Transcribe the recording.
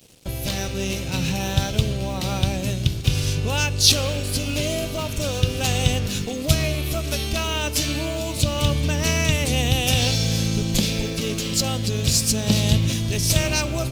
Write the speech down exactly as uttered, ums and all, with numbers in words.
Family, I had a wife. I chose to live off the land, away from the gods and rules of man. The people didn't understand. They said I was